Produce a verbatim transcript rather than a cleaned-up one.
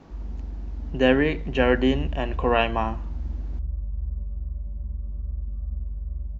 Derik Jeraldine and Coraima